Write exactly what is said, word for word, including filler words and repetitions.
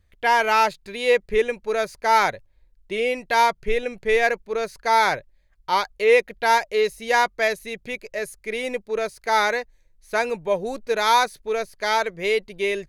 टा राष्ट्रीय फिल्म पुरस्कार, तीन टा फिल्मफेयर पुरस्कार आ एक टा एशिया पैसिफिक स्क्रीन पुरस्कार सङ्ग बहुत रास पुरस्कार भेटि गेल।